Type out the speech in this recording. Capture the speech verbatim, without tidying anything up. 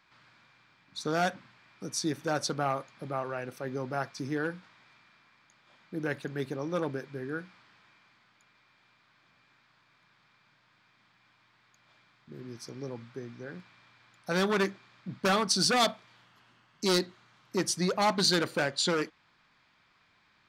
So that, let's see if that's about, about right. If I go back to here, maybe I can make it a little bit bigger. Maybe it's a little big there. And then when it bounces up, it it's the opposite effect. So it